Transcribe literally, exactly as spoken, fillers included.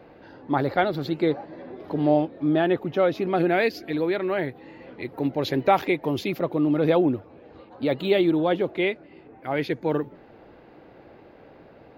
más lejanos, así que, como me han escuchado decir más de una vez, el gobierno es eh, con porcentaje, con cifras, con números de a uno. Y aquí hay uruguayos que a veces por